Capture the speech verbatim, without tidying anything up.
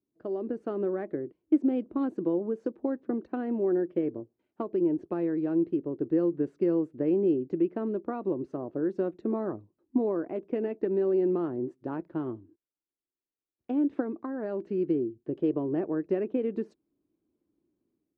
Columbus on the Record is made possible with support from Time Warner Cable, helping inspire young people to build the skills they need to become the problem solvers of tomorrow. More at connect a million minds dot com. And from R L T V, the cable network dedicated to